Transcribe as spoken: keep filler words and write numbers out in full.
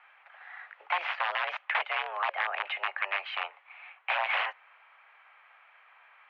This fellow is twittering with our internet connection and has